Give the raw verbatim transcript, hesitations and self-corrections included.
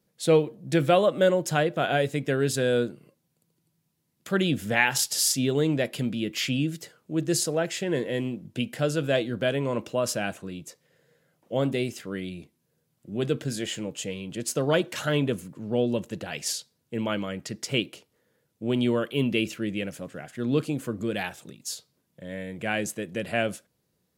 So developmental type, I think there is a pretty vast ceiling that can be achieved with this selection. And, and because of that, you're betting on a plus athlete on day three with a positional change. It's the right kind of roll of the dice, in my mind, to take when you are in day three of the N F L draft. You're looking for good athletes and guys that, that have